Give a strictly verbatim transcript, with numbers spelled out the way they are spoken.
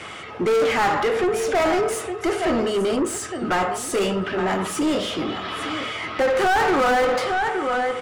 They have different spellings, different meanings, but same pronunciation. The third word